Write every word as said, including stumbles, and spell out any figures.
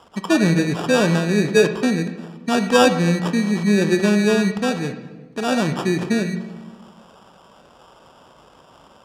According to the story, my news there printed, my bridegroom accuses me of his ongoing pleasure, but I don't choose him.